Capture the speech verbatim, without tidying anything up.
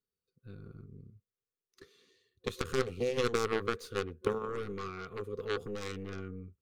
Um, dus er gaan hier en daar weer wedstrijden door, maar over het algemeen um,